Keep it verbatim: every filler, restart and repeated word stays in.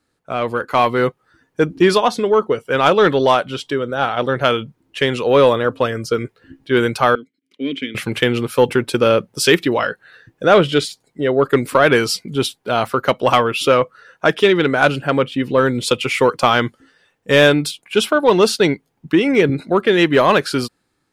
uh, over at Kavu. It, he's awesome to work with, and I learned a lot just doing that. I learned how to change the oil on airplanes and do the entire oil change from changing the filter to the, the safety wire. And that was just, you know, working Fridays just uh, for a couple hours. So I can't even imagine how much you've learned in such a short time. And just for everyone listening, being in working in avionics is